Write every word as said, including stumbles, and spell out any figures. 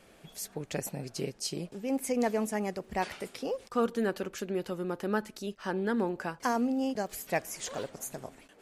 współczesnych dzieci. Więcej nawiązania do praktyki. Koordynator przedmiotowy matematyki Hanna Mąka. A mniej do abstrakcji w szkole podstawowej.